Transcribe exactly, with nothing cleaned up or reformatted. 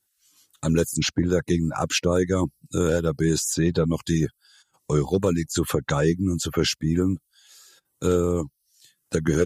am letzten Spieltag gegen den Absteiger, äh, Hertha B S C, dann noch die Europa League zu vergeigen und zu verspielen. Äh, da gehört